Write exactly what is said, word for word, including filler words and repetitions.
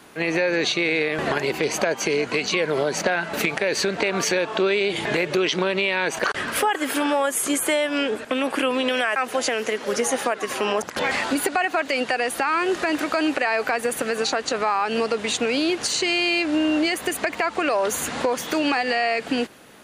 Organizează și manifestații de genul ăsta, fiindcă suntem sătui de dușmânia asta. Foarte frumos, este un lucru minunat. Am fost și anul trecut, este foarte frumos. Mi se pare foarte interesant pentru că nu prea ai ocazia să vezi așa ceva în mod obișnuit și este spectaculos. Costumele, cum